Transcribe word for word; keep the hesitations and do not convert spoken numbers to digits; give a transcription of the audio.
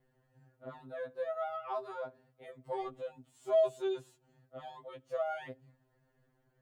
and that there are other important sources uh, which I